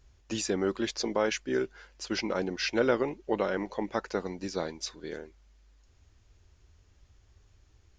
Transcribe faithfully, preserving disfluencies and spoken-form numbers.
Dies ermöglicht zum Beispiel, zwischen einem schnelleren oder einem kompakteren Design zu wählen.